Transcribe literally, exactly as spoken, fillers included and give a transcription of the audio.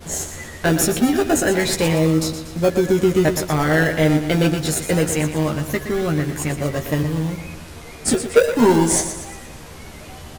Um, so can you help us understand what the steps are, and, and maybe just an example of a thick rule and an example of a thin rule? So thick rules